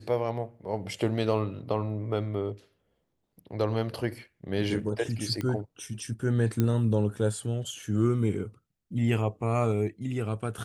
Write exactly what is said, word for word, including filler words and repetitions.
Pas vraiment. Bon, je te le mets dans le, dans le même, euh, dans le même truc. Mais Ok, je bah, peut-être tu, que tu c'est peux, con. tu, tu peux mettre l'Inde dans le classement si tu veux, mais euh, il ira pas, euh, il ira pas